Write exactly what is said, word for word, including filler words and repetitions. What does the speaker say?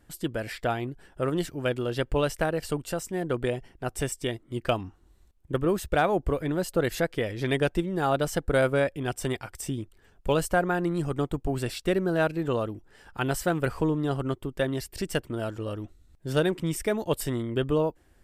Bernstein rovněž uvedl, že Polestar je v současné době na cestě nikam. Dobrou zprávou pro investory však je, že negativní nálada se projevuje i na ceně akcií. Polestar má nyní hodnotu pouze čtyři miliardy dolarů a na svém vrcholu měl hodnotu téměř třicet miliard dolarů. Vzhledem k nízkému ocenění by bylo